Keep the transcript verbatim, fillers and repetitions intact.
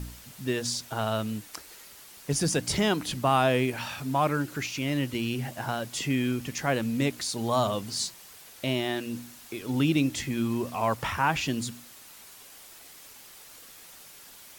this um, it's this attempt by modern Christianity uh, to to try to mix loves, and leading to our passions